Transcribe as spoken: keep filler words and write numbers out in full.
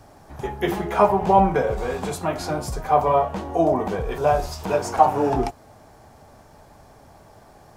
If we cover one bit of it, it just makes sense to cover all of it. Let's, let's cover all of it.